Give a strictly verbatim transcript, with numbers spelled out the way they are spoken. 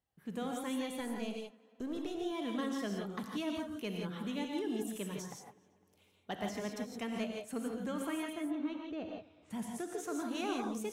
不動産屋さんで海辺にあるマンションの空き家物件の張り紙を見つけました。私は直感でその不動産屋さんに入って早速その部屋を見せ